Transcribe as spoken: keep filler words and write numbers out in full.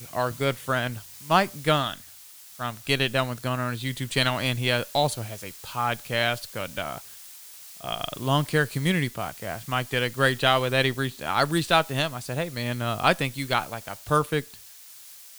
our good friend Mike Gunn from Get It Done with Gun on his YouTube channel, and he also has a podcast called uh, uh, Lawn Care Community Podcast. Mike did a great job with that. He reached, I reached out to him. I said, hey, man, uh, I think you got like a perfect